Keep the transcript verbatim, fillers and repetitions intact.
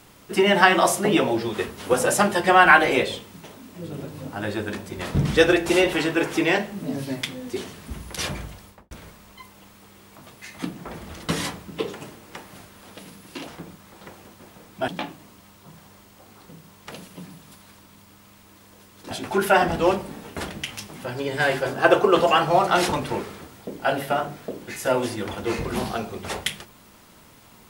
التنين هاي الأصلية موجودة، بس قسمتها كمان على إيش؟ على جذر التنين. جذر التنين في جذر التنين تين. ماشي. ماشي. الكل فاهم هدول؟ فاهمين هاي فاهم. هذا كله طبعا هون ان كنترول. الفا بتساوي زيرو، هدول كلهم ان كنترول.